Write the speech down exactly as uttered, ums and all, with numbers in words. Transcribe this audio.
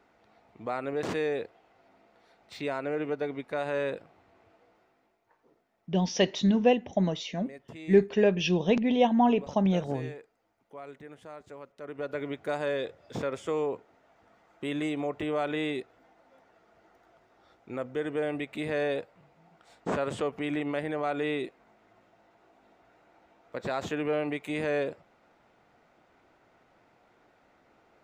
बानवे से छियानवे रुपये तक बिका है। Dans cette nouvelle promotion, le club joue régulièrement les premiers rôles. Quality अनुसार चौहत्तर रुपये तक बिका है। सरसों पीली मोटी वाली नब्बे रुपये में बिकी है। सरसों पीली महीने वाली पचासी रुपये में बिकी है।